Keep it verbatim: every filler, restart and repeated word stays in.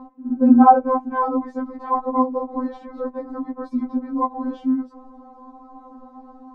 And not enough now that we simply talk about local issues or things that we perceive to be local issues.